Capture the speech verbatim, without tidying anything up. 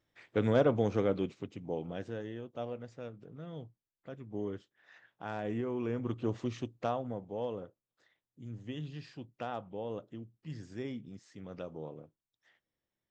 Eu não era bom jogador de futebol, mas aí eu tava nessa. Não, tá de boas. Aí eu lembro que eu fui chutar uma bola, em vez de chutar a bola, eu pisei em cima da bola.